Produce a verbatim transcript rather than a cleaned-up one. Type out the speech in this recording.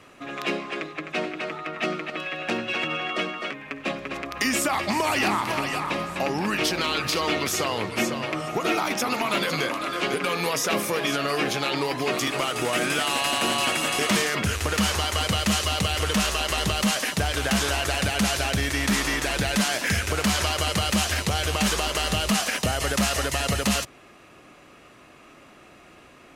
Isaac Maya, original jungle sound. What the light on the man of them there? They don't know Sir Freddy's an original, no about it, bad boy. Lord, hit them. But the bye bye bye bye bye bye bye. But the bye bye bye bye bye. Die die die die die die die die die die die die die. But the bye bye bye bye bye. Bye the bye the bye bye bye bye. Bye but the bye but the bye but the bye.